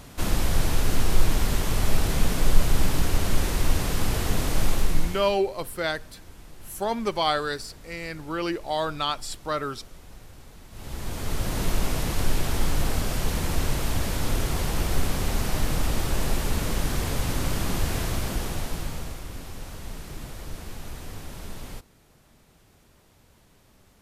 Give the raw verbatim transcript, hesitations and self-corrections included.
No effect from the virus and really are not spreaders.